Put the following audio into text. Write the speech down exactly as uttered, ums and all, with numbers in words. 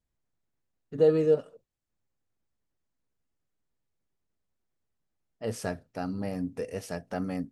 Debido, exactamente, exactamente.